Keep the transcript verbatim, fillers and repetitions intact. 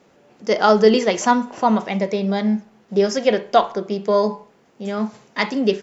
the elderly like some form of entertainment they also get to talk to people you know I think they